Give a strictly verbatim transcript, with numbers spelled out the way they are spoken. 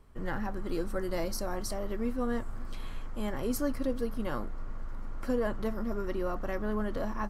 did not have a video for today, so I decided to refilm it. And I easily could have, like, you know, put a different type of video up, but I really wanted to have